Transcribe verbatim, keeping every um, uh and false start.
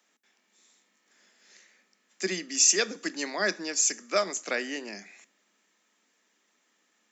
три беседы поднимают мне всегда настроение